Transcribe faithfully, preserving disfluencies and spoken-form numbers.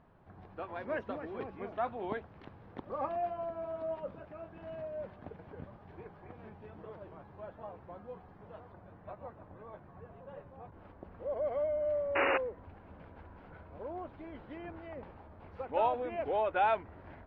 Давай, мы с тобой, мы с тобой. О, за камень! Пошла, погорку сюда. Погорку, русский зимний. С Новым годом!